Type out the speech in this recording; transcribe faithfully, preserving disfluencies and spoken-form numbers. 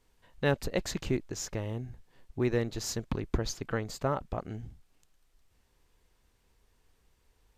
Now to execute the scan, we then just simply press the green start button